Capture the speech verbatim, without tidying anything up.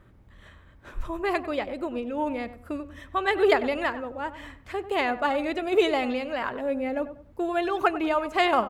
พ่อแม่กูอยากให้กูมีลูกไงคือพ่อแม่กูอยากเลี้ยงหลานบอกว่าถ้าแก่ไปก็จะไม่มีแรงเลี้ยงหลานแล้วอย่างเงี้ยแล้วกูเป็นลูกคนเดียวไม่ใช่หรอ